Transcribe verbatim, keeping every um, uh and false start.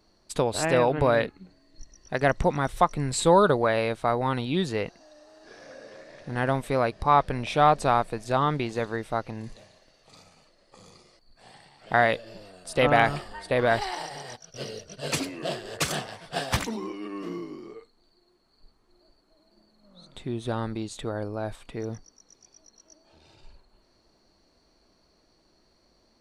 Still, still, but I gotta put my fucking sword away if I want to use it. And I don't feel like popping shots off at zombies every fucking... Alright, stay uh. back, stay back. Two zombies to our left, too.